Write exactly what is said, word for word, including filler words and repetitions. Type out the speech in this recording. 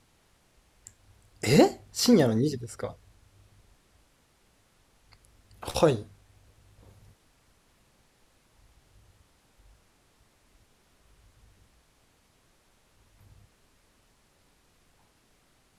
え、深夜のにじですか？はい。